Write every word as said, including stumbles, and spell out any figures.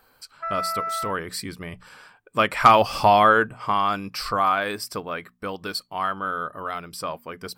uh, st- story, excuse me, like how hard Han tries to like build this armor around himself, like this